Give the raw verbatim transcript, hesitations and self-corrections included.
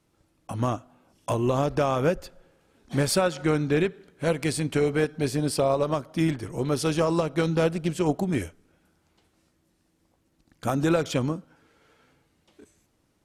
Ama Allah'a davet, mesaj gönderip herkesin tövbe etmesini sağlamak değildir. O mesajı Allah gönderdi, kimse okumuyor. Kandil akşamı